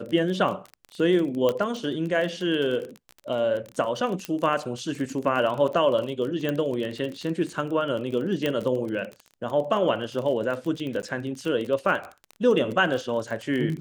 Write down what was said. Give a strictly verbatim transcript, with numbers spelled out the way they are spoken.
边上，所以我当时应该是呃早上出发，从市区出发，然后到了那个日间动物园，先先去参观了那个日间的动物园，然后傍晚的时候我在附近的餐厅吃了一个饭，六点半的时候才去